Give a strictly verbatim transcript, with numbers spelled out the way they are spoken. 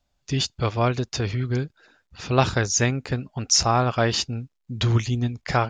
Dicht bewaldete Hügel, flache Senken und zahlreichen Dolinen, Kar